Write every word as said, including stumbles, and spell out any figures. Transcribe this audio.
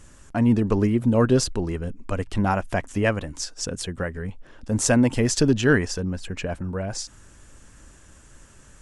"I neither believe nor disbelieve it, but it cannot affect the evidence," said Sir Gregory. "Then send the case to the jury," said Mister Chaffanbrass.